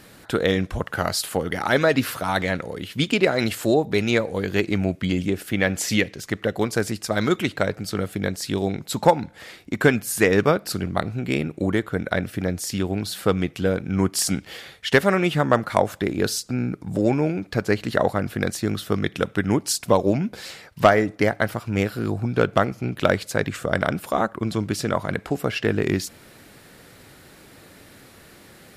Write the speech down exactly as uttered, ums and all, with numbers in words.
aktuellen Podcast-Folge. Einmal die Frage an euch. Wie geht ihr eigentlich vor, wenn ihr eure Immobilie finanziert? Es gibt da grundsätzlich zwei Möglichkeiten, zu einer Finanzierung zu kommen. Ihr könnt selber zu den Banken gehen oder ihr könnt einen Finanzierungsvermittler nutzen. Stefan und ich haben beim Kauf der ersten Wohnung tatsächlich auch einen Finanzierungsvermittler benutzt. Warum? Weil der einfach mehrere hundert Banken gleichzeitig für einen anfragt und so ein bisschen auch eine Pufferstelle ist.